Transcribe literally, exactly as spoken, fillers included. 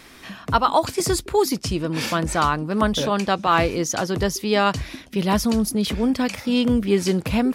Aber auch dieses Positive, muss man sagen, wenn man schon ja. dabei ist. Also, dass wir, wir lassen uns nicht runterkriegen, wir sind Kämpfer.